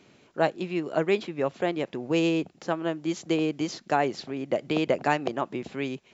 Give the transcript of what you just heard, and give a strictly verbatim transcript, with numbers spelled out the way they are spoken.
right? If you arrange with your friend, you have to wait. Sometime this day this guy is free, that day that guy may not be free.